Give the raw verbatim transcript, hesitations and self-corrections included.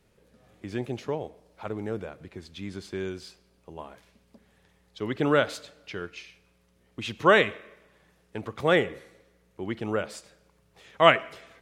He's in control. How do we know that? Because Jesus is alive. So we can rest, church. We should pray and proclaim, but we can rest. All right.